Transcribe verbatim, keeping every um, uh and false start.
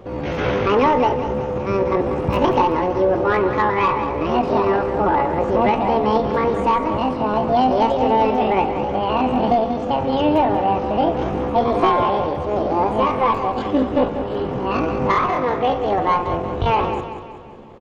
I know that, um, I think I know that you were born in Colorado in nineteen oh four. Was your birthday May twenty-seventh? That's right, yes. So yesterday was your birthday. Yeah, I was eighty-seven years old yesterday. eighty-seven, eighty-three, well, that's not right. Yeah? Well, I don't know a great deal about your parents.